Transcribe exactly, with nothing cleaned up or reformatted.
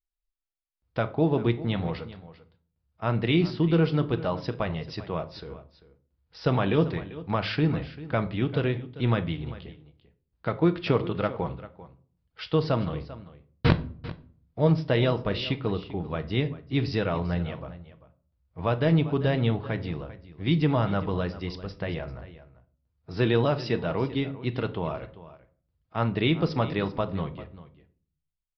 Такого быть не может. Андрей судорожно пытался понять ситуацию. Самолеты, машины, компьютеры и мобильники. Какой к черту дракон? Что со мной? Он стоял по щиколотку в воде и взирал на небо. Вода никуда не уходила, видимо, она была здесь постоянно. Залила все дороги и тротуары. Андрей посмотрел под ноги.